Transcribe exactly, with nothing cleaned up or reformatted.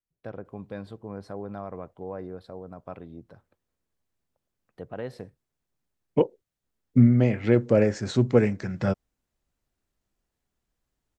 Te recompenso con esa buena barbacoa y esa buena parrillita. ¿Te parece? Oh, me reparece súper encantado.